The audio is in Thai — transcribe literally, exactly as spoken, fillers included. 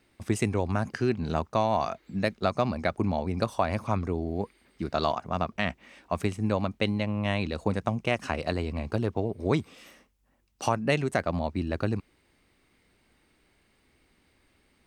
Office Syndrome มากขึ้นแล้วก็ได้แล้วก็เหมือนกับคุณหมอวินก็คอยให้ความรู้อยู่ตลอดว่าแบบอ่ะ Office Syndrome มันเป็นยังไงหรือควรจะต้องแก้ไขอะไรยังไงก็เลยพบว่าโอ้ยพอได้รู้จักกับหมอวินแล้วก็เลย